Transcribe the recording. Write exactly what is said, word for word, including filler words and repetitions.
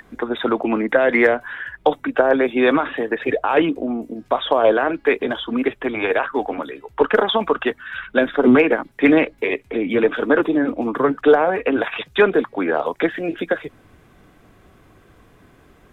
centros de salud comunitaria, hospitales y demás. Es decir, hay un, un paso adelante en asumir este liderazgo, como le digo. ¿Por qué razón? Porque la enfermera tiene eh, eh, y el enfermero tienen un rol clave en la gestión del cuidado. ¿Qué significa gestión?